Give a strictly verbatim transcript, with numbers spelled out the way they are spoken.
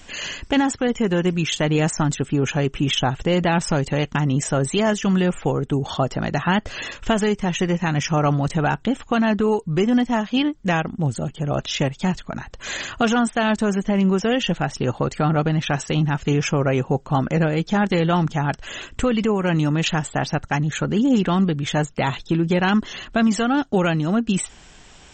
به نسبت تعداد بیشتری از سانتریفیوژهای پیشرفته در سایت‌های غنیسازی از جمله فوردو خاتمه دهد، فضای تشدید تنش‌ها را متوقف کند و بدون تأخیر در مذاکرات شرکت کند. آژانس در تازه‌ترین گزارش فصلی خود که آن را به نشست این هفته شورای حکام ارائه کرد اعلام کرد تولید اورانیوم شصت درصد غنی شده ایران به بیش از ده کیلوگرم و میزان اورانیوم بیست